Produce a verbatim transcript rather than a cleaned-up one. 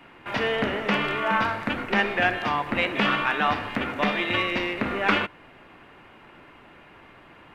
เงินเดินออกเล่นหมากะล็อกบ่มีเลือ